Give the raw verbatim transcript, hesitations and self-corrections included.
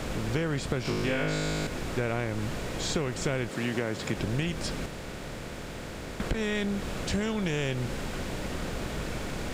very special guest that I am so excited for you guys to get to meet. In, tune in,